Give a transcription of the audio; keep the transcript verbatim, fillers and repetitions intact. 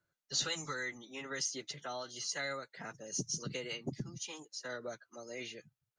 The Swinburne University of Technology Sarawak campus is located in Kuching, Sarawak, Malaysia.